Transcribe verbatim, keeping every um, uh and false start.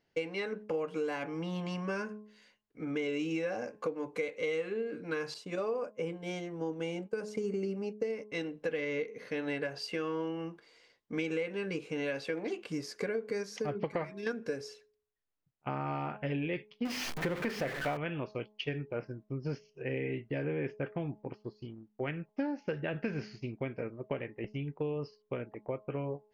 Genial por la mínima medida, como que él nació en el momento así límite entre generación millennial y generación X, creo que es ¿A el que poco? viene antes. Ah, el X creo que se acaba en los ochentas, entonces eh, ya debe estar como por sus cincuentas, ya antes de sus cincuentas, ¿no? cuarenta y cinco, cuarenta y cuatro.